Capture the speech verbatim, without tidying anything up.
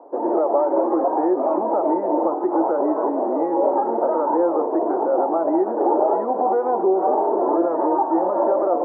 Esse trabalho foi feito juntamente com a Secretaria de Meio Ambiente, através da secretária Marília, e o governador, o governador Zema, que abraçou